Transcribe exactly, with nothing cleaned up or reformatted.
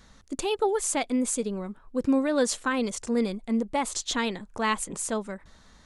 The table was set in the sitting room, with Marilla's finest linen and the best china, glass, and silver.